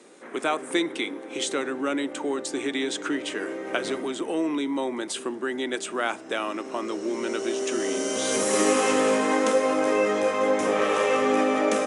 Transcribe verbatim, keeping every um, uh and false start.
Without thinking, he started running towards the hideous creature, as it was only moments from bringing its wrath down upon the woman of his dreams.